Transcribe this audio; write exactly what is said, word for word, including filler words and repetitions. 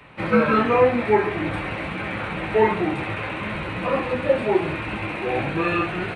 Bolpur Bolpur